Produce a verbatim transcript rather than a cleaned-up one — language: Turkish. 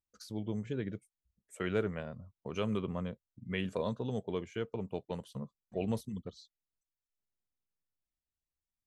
mantıksız bulduğum bir şey de gidip söylerim yani. Hocam dedim hani mail falan atalım okula bir şey yapalım toplanıp sınıf. Olmasın mı deriz?